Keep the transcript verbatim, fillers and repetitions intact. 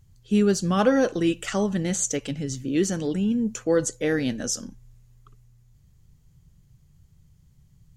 He was moderately Calvinistic in his views and leaned towards Arianism.